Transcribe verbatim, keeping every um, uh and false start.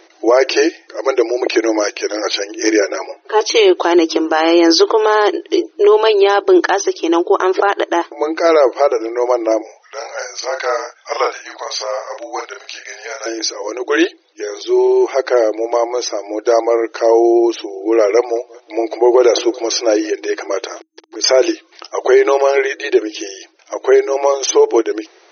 wake abinda mu muke noma kenan a can area namu. Ka ce kwanakin baya yanzu kuma noman ya bunƙasa kenan ko an faɗaɗa? Mun ƙara faɗaɗa noman namu don a yanzu haka Allah da ikonsa abubuwan da muke gani ana yin su a wani guri yanzu haka mu ma mun samu damar kawo su wurarenmu mun kuma gwada su kuma suna yi yadda ya kamata. Misali akwai noman riɗi da muke yi, akwai noman soɓo da muke